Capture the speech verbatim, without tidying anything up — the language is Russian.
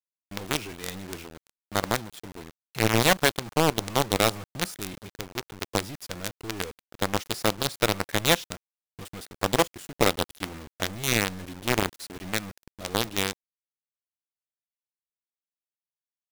мы выжили, и они выживут. Нормально все будет. И у меня по этому поводу много разных мыслей, и как будто бы позиция моя плывет. Потому что, с одной стороны, конечно, ну, в смысле, подростки суперадаптивны. Они навигируют в современных технологиях,